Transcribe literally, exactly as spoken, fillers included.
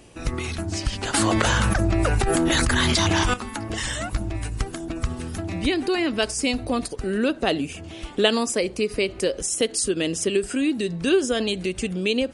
Bientôt un vaccin contre le palu. L'annonce a été faite cette semaine. C'est le fruit de deux années d'études menées